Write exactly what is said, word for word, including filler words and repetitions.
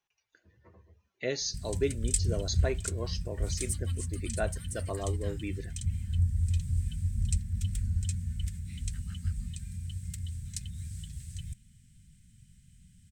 És al bell mig de l'espai clos pel recinte fortificat de Palau del Vidre.